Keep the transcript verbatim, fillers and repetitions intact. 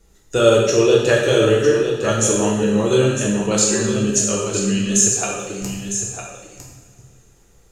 The Choluteca River runs along the northern and western limits of the municipality.